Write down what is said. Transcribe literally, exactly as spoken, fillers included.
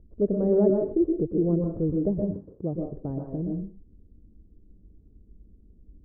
Look at my right cheek if you want to prove that, Fluff advised them.